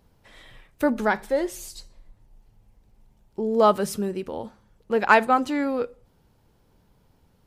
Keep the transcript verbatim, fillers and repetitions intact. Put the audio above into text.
For breakfast, love a smoothie bowl. Like, I've gone through